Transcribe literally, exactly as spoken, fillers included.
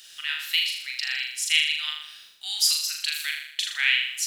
on our feet every day, standing on all sorts of different terrains.